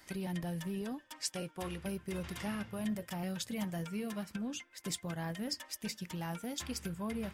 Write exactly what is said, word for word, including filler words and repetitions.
τριάντα δύο, στα υπόλοιπα υπηρετικά από έντεκα έως τριάντα δύο βαθμούς, στις Ποράδες, στις Κυκλάδες και στη Βόρεια